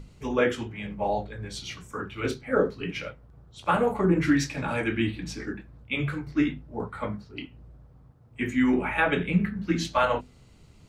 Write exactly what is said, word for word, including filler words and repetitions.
The legs will be involved, and this is referred to as paraplegia. Spinal cord injuries can either be considered incomplete or complete. If you have an incomplete spinal